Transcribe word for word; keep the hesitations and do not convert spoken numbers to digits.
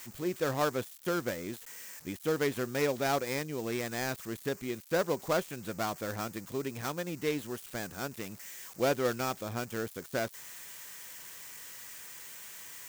complete their harvest surveys. These surveys are mailed out annually and ask recipients several questions about their hunt, including how many days were spent hunting, whether or not the hunter is successful.